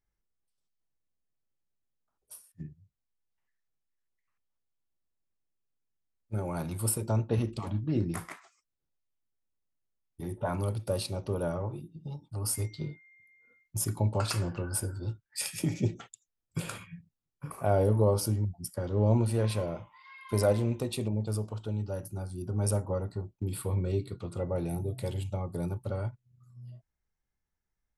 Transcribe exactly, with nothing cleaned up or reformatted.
Não, ali você está no território dele. Ele está no habitat natural e você que não se comporte não para você ver. Ah, eu gosto demais, cara. Eu amo viajar. Apesar de não ter tido muitas oportunidades na vida, mas agora que eu me formei, que eu estou trabalhando, eu quero juntar uma grana para